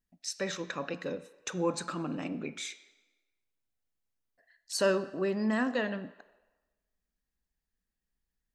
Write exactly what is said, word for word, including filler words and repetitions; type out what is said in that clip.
special topic of towards a common language. So we're now going to